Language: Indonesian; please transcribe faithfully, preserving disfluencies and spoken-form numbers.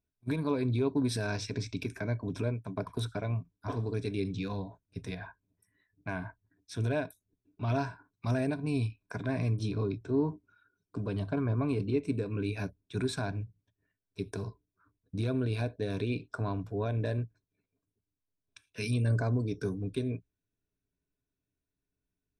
Mungkin kalau N G O aku bisa share sedikit karena kebetulan tempatku sekarang aku bekerja di N G O gitu ya. Nah, sebenarnya malah malah enak nih karena N G O itu kebanyakan memang ya dia tidak melihat jurusan gitu. Dia melihat dari kemampuan dan keinginan kamu gitu. Mungkin